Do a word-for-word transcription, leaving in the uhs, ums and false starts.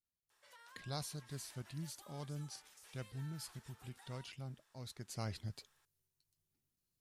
Klasse des Verdienstordens der Bundesrepublik Deutschland ausgezeichnet.